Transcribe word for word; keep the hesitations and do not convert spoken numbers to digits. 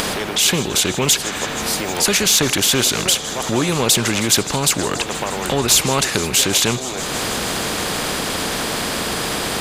symbol sequence, such as safety systems, where you must introduce a password, or the smart home system,